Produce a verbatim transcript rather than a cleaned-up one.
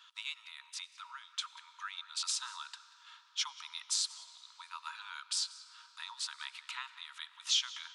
The Indians eat the root when green as a salad, chopping it small with other herbs. They also make a candy of it with sugar.